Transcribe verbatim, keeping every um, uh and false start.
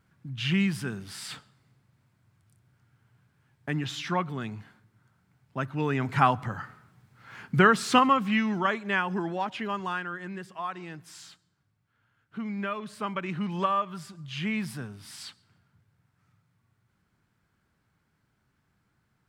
Jesus, and you're struggling like William Cowper. There are some of you right now who are watching online or in this audience who know somebody who loves Jesus.